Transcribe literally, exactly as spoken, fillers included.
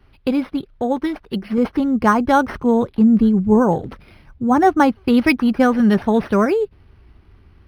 It is the oldest existing guide dog school in the world. One of my favorite details in this whole story